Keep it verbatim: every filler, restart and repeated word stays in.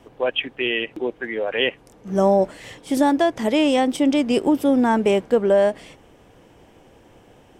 Quachute go to your Lo, Susanda Tare and Chunde the Uzu Nambe Gubler.